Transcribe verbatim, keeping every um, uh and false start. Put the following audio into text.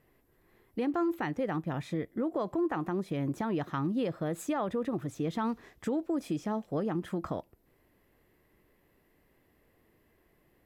联邦反对党表示，如果工党当选，将与行业和西澳洲政府协商，逐步取消活羊出口。